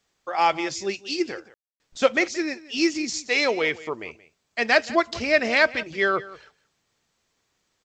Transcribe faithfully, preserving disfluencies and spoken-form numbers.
obviously, either. So it makes it an easy stay away for me. And that's what can happen here